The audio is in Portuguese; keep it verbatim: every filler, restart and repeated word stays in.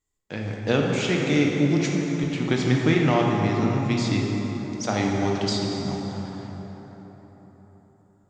É, eu não cheguei. O último que eu tive conhecimento foi nove mesmo. Eu não vi se saiu outro assim, não.